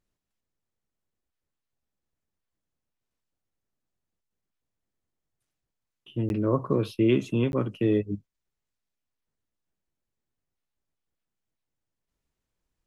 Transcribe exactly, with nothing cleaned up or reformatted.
Qué loco, sí, sí, porque